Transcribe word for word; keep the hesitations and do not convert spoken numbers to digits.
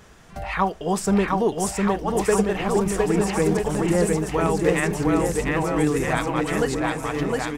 How awesome it how looks! Awesome how it looks! Better than having split screens on the well, the answer is not really that much.